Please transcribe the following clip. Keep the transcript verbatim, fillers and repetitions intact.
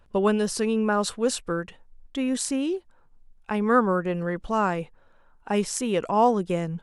But when the Singing Mouse whispered, "Do you see?" I murmured in reply, "I see it all again."